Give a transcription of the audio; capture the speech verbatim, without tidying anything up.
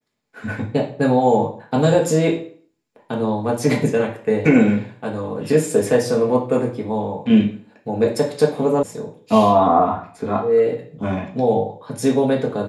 いや、でも、あながち、あの、間違いじゃなくて、うん。あの、じゅっさい最初登った時も、うん。もうめちゃくちゃ転んだんですよ。ああ、つら。で、はい。もう、はち合目とか